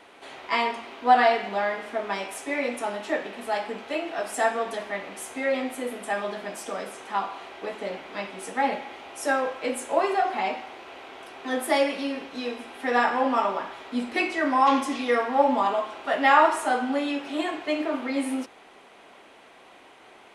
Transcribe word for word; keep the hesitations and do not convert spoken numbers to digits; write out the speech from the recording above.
and what I had learned from my experience on the trip, because I could think of several different experiences and several different stories to tell within my piece of writing. So it's always okay. Let's say that you, you, for that role model one, you've picked your mom to be your role model, but now suddenly you can't think of reasons